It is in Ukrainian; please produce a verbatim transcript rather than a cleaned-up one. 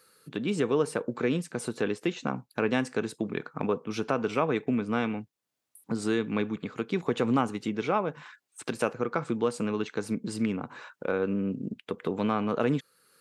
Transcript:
Тоді з'явилася Українська Соціалістична Радянська Республіка, або вже та держава, яку ми знаємо з майбутніх років, хоча в назві тієї держави в тридцятих роках відбулася невеличка зміна. Тобто вона раніше